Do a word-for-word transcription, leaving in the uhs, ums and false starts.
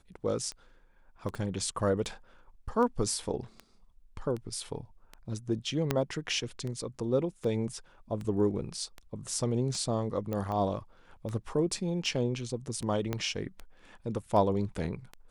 It was, how can I describe it, purposeful, purposeful, as the geometric shiftings of the little things of the ruins, of the summoning song of Norhala, of the protean changes of this mighty shape, and the following thing,